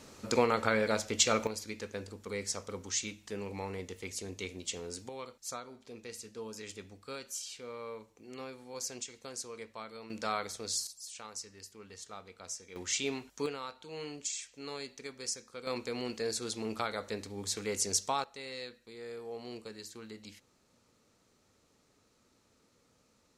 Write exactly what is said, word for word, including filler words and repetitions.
Drona care era special construită pentru proiect s-a prăbușit în urma unei defecțiuni tehnice în zbor, s-a rupt în peste douăzeci de bucăți. Noi o să încercăm să o reparăm, dar sunt șanse destul de slabe ca să reușim. Până atunci, noi trebuie să cărăm pe munte în sus mâncarea pentru ursuleți în spate. E o muncă destul de dificilă.